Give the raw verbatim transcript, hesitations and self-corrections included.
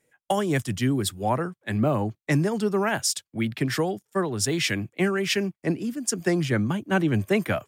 All you have to do is water and mow, and they'll do the rest. Weed control, fertilization, aeration, and even some things you might not even think of.